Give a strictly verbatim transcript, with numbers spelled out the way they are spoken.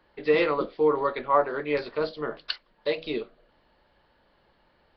day, and I look forward to working hard to earn you as a customer. Thank you.